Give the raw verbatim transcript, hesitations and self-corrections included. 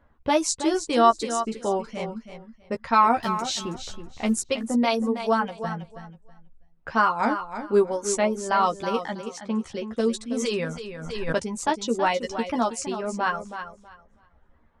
Place two of the objects before him, the car and the sheep, and speak the name of one of them. Car, we will say loudly and distinctly close to his ear, but in such a way that he cannot see your mouth.